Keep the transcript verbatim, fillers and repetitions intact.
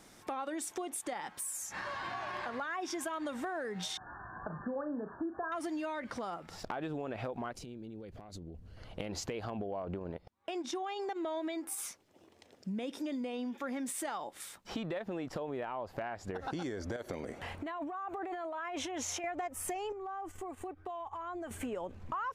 Father's footsteps. Elijah's on the verge of joining the two thousand yard club. I just want to help my team any way possible and stay humble while doing it. Enjoying the moment, making a name for himself. He definitely told me that I was faster. He is, definitely. Now, Robert and Elijah share that same love for football on the field. Off